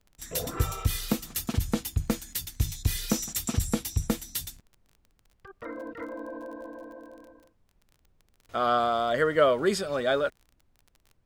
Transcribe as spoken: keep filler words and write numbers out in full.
Uh, here we go. Recently, I let